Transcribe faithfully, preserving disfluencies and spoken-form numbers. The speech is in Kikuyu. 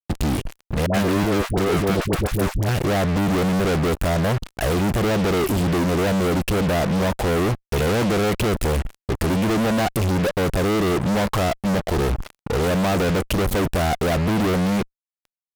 na rero ya bilioni mirongo itano rita rĩa mbere ihinda-inĩ rĩa mweri kenda mwaka ũyũ ĩrĩa yongererekete ũkĩringithania na ihinda o ta rĩrĩ mwaka mũkũrũ ũrĩa mathondekire baita ya bilioni